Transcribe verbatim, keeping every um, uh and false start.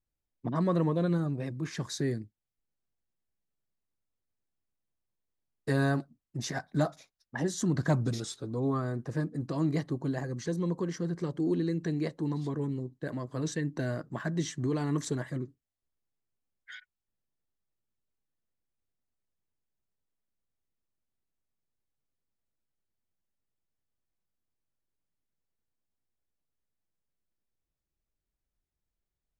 محمد رمضان انا ما بحبوش شخصيا. آه، مش ع- لا، بحسه متكبر يا اسطى، اللي هو انت فاهم، انت اه نجحت وكل حاجه، مش لازم ما كل شويه تطلع تقول اللي انت نجحت ونمبر واحد وبتاع، ما خلاص انت ما حدش بيقول على نفسه انا حلو.